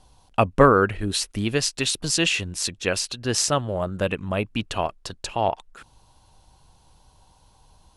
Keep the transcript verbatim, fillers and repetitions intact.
A bird whose thievish disposition suggested to someone that it might be taught to talk.